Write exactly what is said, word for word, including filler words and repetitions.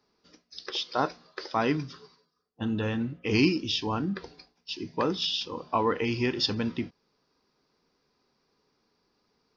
stat five, and then a is one, so equals, so our a here is seventy.